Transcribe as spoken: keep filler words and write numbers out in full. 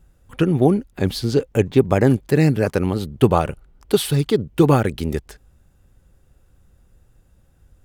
ڈاکٹرن ووٚن أمۍ سٕنٛزٕ أڈجہ بڑن ترٛیٚن ریتن منٛز دوبارٕ تہٕ سۄ ہیٚکہ دوبارٕ گنٛدتھ۔